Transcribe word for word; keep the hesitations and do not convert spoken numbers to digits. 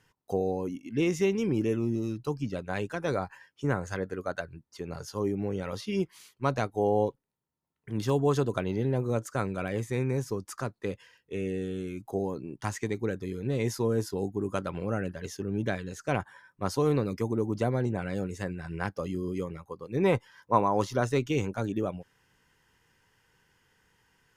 こう冷静に見れる時じゃない方が避難されてる方っていうのはそういうもんやろし、またこう消防署とかに連絡がつかんから エスエヌエス を使って、えー、こう助けてくれというね エスオーエス を送る方もおられたりするみたいですから、まあそういうのの極力邪魔にならんようにせんなんなというようなことでね、まあまあお知らせけえへん限りはもう